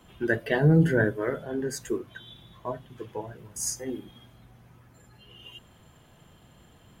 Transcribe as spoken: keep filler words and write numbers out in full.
The camel-driver understood what the boy was saying.